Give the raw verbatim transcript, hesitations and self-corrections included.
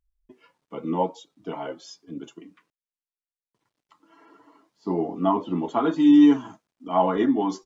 but not the hives in between. So now to the mortality. Our aim was